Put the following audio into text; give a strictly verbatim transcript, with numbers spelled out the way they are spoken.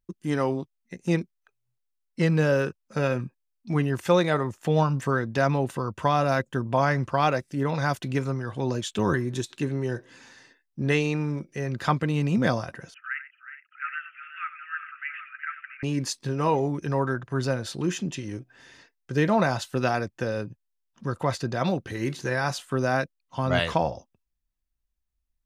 you know, in, in the, uh, when you're filling out a form for a demo for a product or buying product, you don't have to give them your whole life story. You just give them your name and company and email address. Needs to know in order to present a solution to you, but they don't ask for that at the request a demo page. They ask for that on right. the call.